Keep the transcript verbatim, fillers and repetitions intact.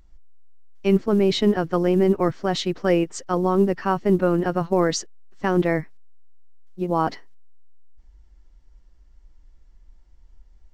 Inflammation of the lamen or fleshy plates along the coffin bone of a horse, founder. Yuwat.